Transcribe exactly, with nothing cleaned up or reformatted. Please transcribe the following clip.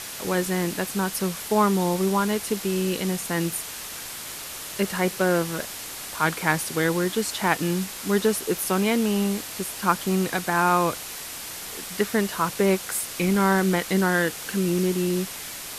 wasn't that's not so formal. We want it to be, in a sense, a type of podcast where we're just chatting. We're just, it's Sonia and me just talking about different topics in our in our community,